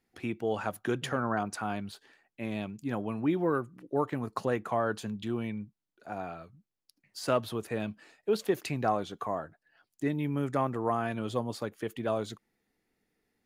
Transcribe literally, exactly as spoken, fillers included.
people, have good turnaround times. And, you know, when we were working with Clay cards and doing uh, subs with him, it was fifteen dollars a card. Then you moved on to Ryan. It was almost like fifty dollars a